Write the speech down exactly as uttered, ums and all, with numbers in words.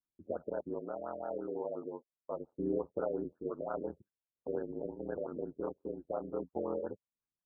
tradicional o a los partidos tradicionales que venían generalmente ostentando el poder,